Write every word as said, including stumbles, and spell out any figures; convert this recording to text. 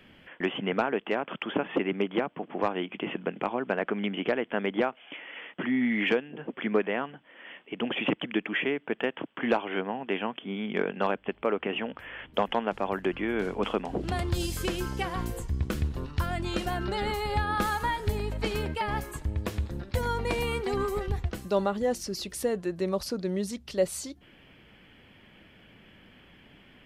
Le cinéma, le théâtre, tout ça, c'est des médias pour pouvoir véhiculer cette bonne parole. Ben, la comédie musicale est un média plus jeune, plus moderne, et donc susceptible de toucher peut-être plus largement des gens qui euh, n'auraient peut-être pas l'occasion d'entendre la parole de Dieu euh, autrement. Magnificat, anima mea, magnificat, dominum. Dans Maria se succèdent des morceaux de musique classique